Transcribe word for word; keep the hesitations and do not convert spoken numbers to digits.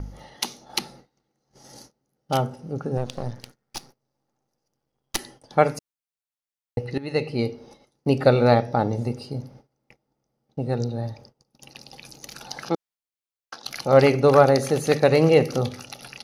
हाथ रुक जाता है, हर चीज फिर भी देखिए निकल रहा है पानी, देखिए निकल रहा है। और एक दो बार ऐसे ऐसे करेंगे तो